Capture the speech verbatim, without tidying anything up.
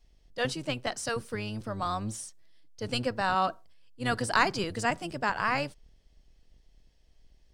Don't you think that's so freeing for moms to think about, you know, because I do, because I think about, I